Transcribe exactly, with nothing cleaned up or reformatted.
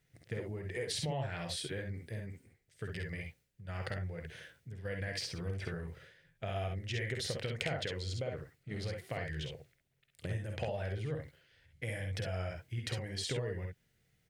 that would, a small house, and, and forgive me, knock on wood, the rednecks through and through. Um, Jacob slept on the couch. That was his bedroom. He was like five years old. And then Paul had his room. And uh, he told me the story when